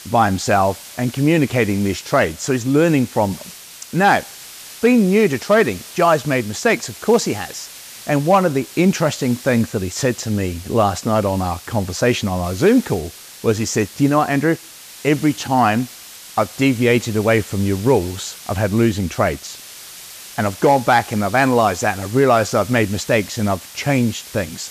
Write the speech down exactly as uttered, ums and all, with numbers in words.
by himself and communicating these trades. So he's learning from them. Now, being new to trading, Jai's made mistakes. Of course he has. And one of the interesting things that he said to me last night on our conversation on our Zoom call was he said, do you know what, Andrew? Every time I've deviated away from your rules, I've had losing trades. And I've gone back and I've analyzed that and I've realized I've made mistakes and I've changed things.